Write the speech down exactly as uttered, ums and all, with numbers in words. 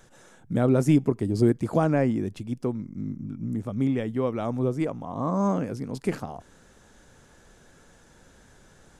me habla así porque yo soy de Tijuana y de chiquito mi familia y yo hablábamos así, mamá, y así nos quejábamos.